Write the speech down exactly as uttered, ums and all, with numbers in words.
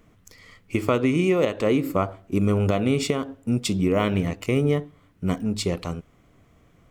Hifadhi hiyo ya taifa imeunganisha nchi jirani ya Kenya na nchi ya Tanzania.